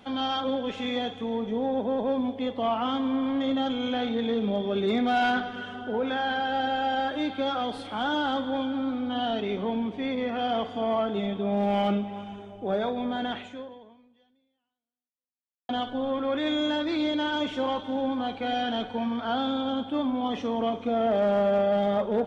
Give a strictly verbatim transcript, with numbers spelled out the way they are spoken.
ما أغشيت وجوههم قطعا من الليل مظلما أولئك أصحاب النار هم فيها خالدون ويوم نحشرهم جميعا نقول للذين أشركوا مكانكم أنتم وشركاؤكم